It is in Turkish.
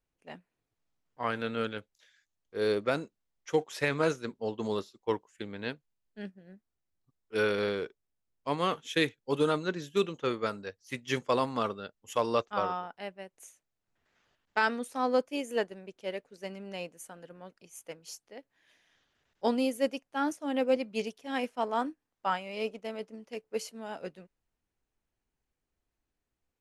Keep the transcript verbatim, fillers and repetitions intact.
Aynen öyle. Ee, ben çok sevmezdim oldum olası korku filmini. Hı hı. Ee, Ama şey o dönemler izliyordum tabii ben de. Siccin falan vardı. Musallat vardı. Aa, evet. Ben Musallat'ı izledim bir kere. Kuzenim neydi sanırım o istemişti. Onu izledikten sonra böyle bir iki ay falan banyoya gidemedim tek başıma. Ödüm